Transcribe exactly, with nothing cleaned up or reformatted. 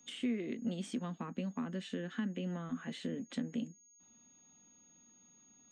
去你喜欢滑冰滑的是旱冰吗？还是真冰？